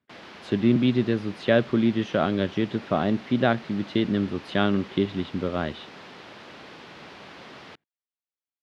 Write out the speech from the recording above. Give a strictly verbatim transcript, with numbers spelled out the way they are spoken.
Zudem bietet der sozialpolitische engagierte Verein viele Aktivitäten im sozialen und kirchlichen Bereich.